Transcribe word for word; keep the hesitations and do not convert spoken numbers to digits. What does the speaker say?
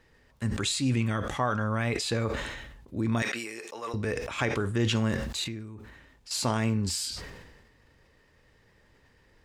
and perceiving our partner, right? So we might be a little bit hyper vigilant to signs